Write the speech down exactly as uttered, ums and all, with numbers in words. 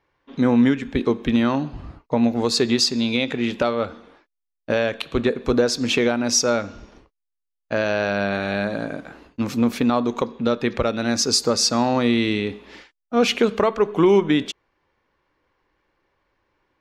minha humilde opinião, como você disse, ninguém acreditava é, que podia, pudéssemos chegar nessa é, no, no final do, da temporada nessa situação, e eu acho que o próprio clube